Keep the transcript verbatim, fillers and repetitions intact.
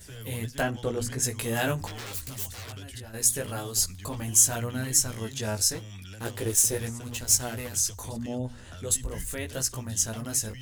Eh, tanto los que se quedaron como los que estaban allá desterrados comenzaron a desarrollarse, a crecer en muchas áreas, como los profetas comenzaron a ser